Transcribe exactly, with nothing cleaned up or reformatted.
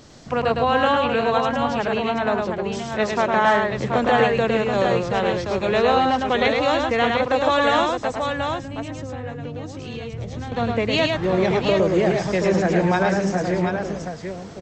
protocolo y luego vas como sardina al autobús. Es fatal, es contradictorio todo, ¿sabes? Porque luego en los colegios te dan protocolos, protocolos, vas a subir al autobús y es una tontería. Yo viajo todos los días, que sensación, mala sensación, mala sensación.